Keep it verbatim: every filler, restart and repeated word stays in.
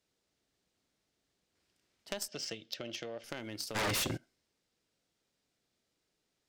Test the seat to ensure a firm installation.